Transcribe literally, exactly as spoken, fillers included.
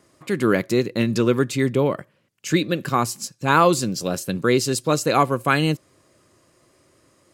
doctor-directed and delivered to your door. Treatment costs thousands less than braces, plus they offer finance